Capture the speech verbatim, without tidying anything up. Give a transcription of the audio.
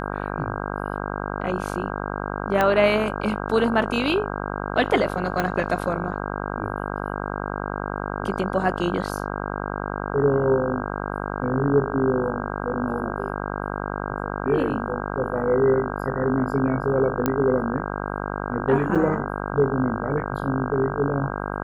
Ahí sí. Y ahora es, es puro Smart T V o el teléfono con las plataformas. Qué tiempos aquellos. Pero es divertido ver una buena película. Bien, sí. Tratar de ver, sacar una enseñanza de la película también. Hay películas Ajá. documentales que son películas